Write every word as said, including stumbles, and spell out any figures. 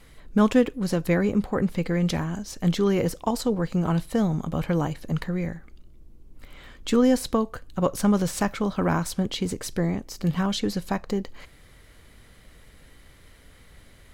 Mildred was a very important figure in jazz, and Julia is also working on a film about her life and career. Julia spoke about some of the sexual harassment she's experienced and how she was affected